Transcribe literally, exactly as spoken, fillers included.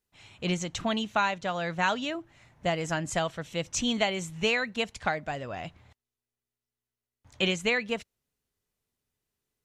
It is a twenty-five dollars value that is on sale for fifteen dollars. That is their gift card, by the way. It is their gift